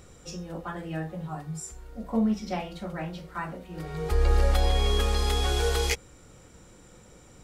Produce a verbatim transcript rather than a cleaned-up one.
you at one of the open homes, or call me today to arrange a private viewing.